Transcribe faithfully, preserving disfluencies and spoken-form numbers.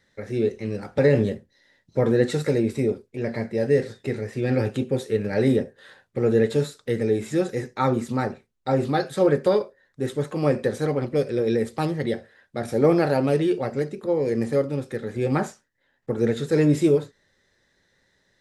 recibe en la Premier por derechos televisivos y la cantidad de que reciben los equipos en la liga por los derechos eh, televisivos es abismal. Abismal, sobre todo después como el tercero, por ejemplo, el, el de España sería Barcelona, Real Madrid o Atlético, en ese orden los que reciben más por derechos televisivos.